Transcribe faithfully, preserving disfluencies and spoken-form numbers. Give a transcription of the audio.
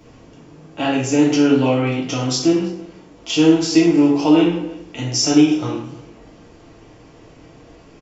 Alexander Laurie Johnston, Cheng Xinru Colin, and Sunny Ang.